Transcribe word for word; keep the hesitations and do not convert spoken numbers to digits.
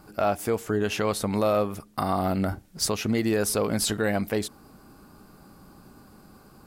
uh, feel free to show us some love on social media, so Instagram, Facebook.